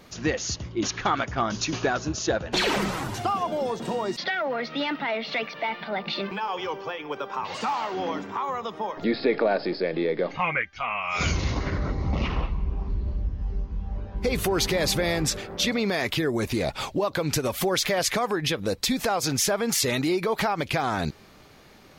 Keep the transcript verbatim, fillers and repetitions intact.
This is Comic-Con two thousand seven. Star Wars toys. Star Wars, The Empire Strikes Back collection. Now you're playing with the power. Star Wars, Power of the Force. You stay classy, San Diego. Comic-Con. Hey, ForceCast fans. Jimmy Mack here with you. Welcome to the ForceCast coverage of the two thousand seven San Diego Comic-Con.